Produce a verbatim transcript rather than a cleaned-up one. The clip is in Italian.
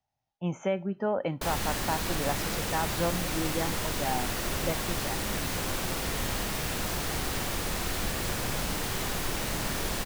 In seguito entrò a far parte della società John William O'Dell, detto Jack.